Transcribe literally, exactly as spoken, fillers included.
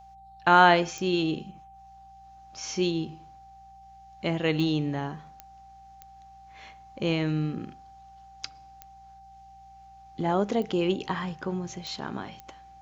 Ay, sí, sí, es re linda. Em, la otra que vi, ay, ¿cómo se llama esta?